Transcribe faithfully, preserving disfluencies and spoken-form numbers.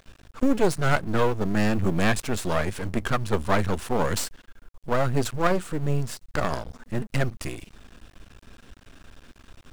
Who does not know the man who masters life and becomes a vital force, while his wife remains dull and empty?